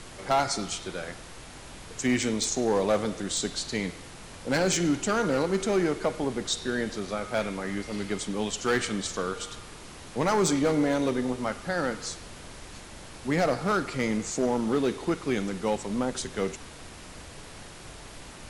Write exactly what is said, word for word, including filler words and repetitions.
passage today, Ephesians four, eleven through sixteen. And as you turn there, let me tell you a couple of experiences I've had in my youth. I'm going to give some illustrations first. When I was a young man living with my parents, we had a hurricane form really quickly in the Gulf of Mexico.